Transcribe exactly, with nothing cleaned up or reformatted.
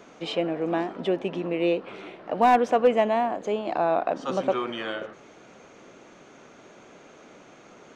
म्युजिसियनहरुमा ज्योति घिमिरे उहाँहरु सबैजना चाहिँ मतलब